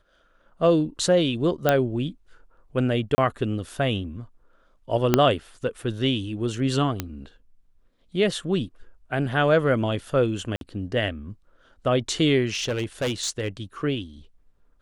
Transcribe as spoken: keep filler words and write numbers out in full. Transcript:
Oh, say, wilt thou weep when they darken the fame of a life that for thee was resigned? Yes, weep, and however my foes may condemn, thy tears shall efface their decree.